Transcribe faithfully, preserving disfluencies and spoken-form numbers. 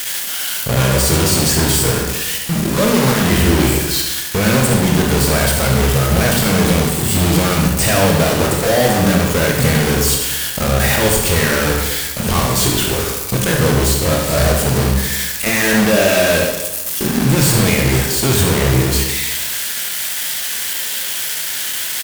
Uh, so this is his third. Let me remind you who he is. But I don't think we did this last time he was on. Last time he was on, he was on to tell about what all the Democratic candidates' uh, health care policies were, which I thought was uh, helpful. And uh, this is who he is. This is who he is.